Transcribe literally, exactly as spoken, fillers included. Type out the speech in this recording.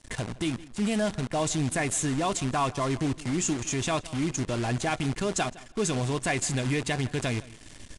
肯定。今天呢，很高兴再次邀请到教育部体育署学校体育组的蓝家平科长。为什么说再次呢？因为家平科长也